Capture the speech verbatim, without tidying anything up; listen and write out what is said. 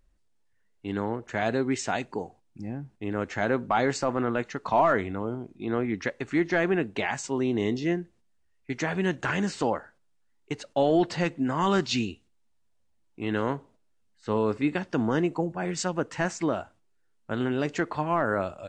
You know, try to recycle. Yeah. You know, try to buy yourself an electric car. You know, you know, you're if you're driving a gasoline engine, you're driving a dinosaur. It's old technology. You know, so if you got the money, go buy yourself a Tesla, an electric car, a,